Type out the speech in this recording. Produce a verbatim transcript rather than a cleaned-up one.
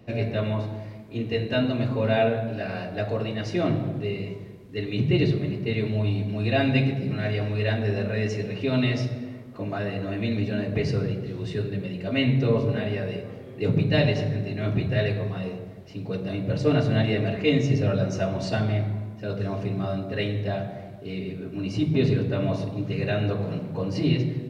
que estamos intentando mejorar la, la coordinación de, del ministerio. Es un ministerio muy, muy grande, que tiene un área muy grande de redes y regiones, con más de nueve mil millones de pesos de distribución de medicamentos, un área de, de hospitales, setenta y nueve hospitales con más de cincuenta mil personas, un área de emergencias. Ahora lanzamos SAME, ya lo tenemos firmado en treinta eh, municipios y lo estamos integrando con, con C I E S.